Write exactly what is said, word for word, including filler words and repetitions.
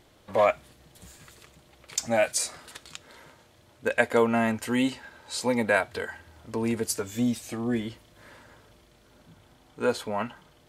Bought that's the Echo nine three sling adapter. I believe it's the V three. This one.